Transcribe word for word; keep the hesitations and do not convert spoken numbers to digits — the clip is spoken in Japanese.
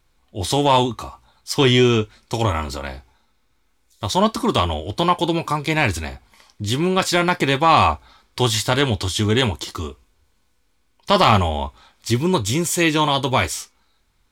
教わうか。そういうところなんですよね。そうなってくると、あの、大人子供関係ないですね。自分が知らなければ、年下でも年上でも聞く。ただ、あの、自分の人生上のアドバイス。